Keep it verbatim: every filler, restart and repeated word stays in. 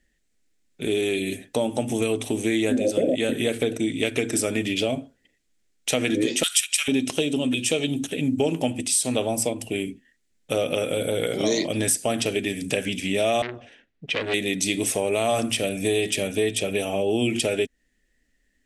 euh, qu'on qu'on pouvait retrouver il y a des années, il y a, il y a quelques, il y a quelques années déjà. Tu avais, des- tu, Oui, as- tu, tu avais des très grandes, tu avais une, une bonne compétition d'avance entre, euh, euh, euh, euh, en oui, Espagne, tu avais des David Villa, tu avais les Diego Forlán, tu avais, tu avais, tu avais Raúl, tu avais